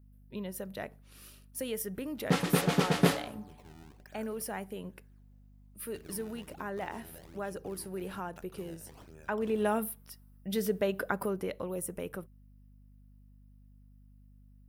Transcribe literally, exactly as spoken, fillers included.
you know, subject. So yes, the being judged is the hardest thing. And also I think for the week I left was also really hard because I really loved just a bake. I called it always a bake off.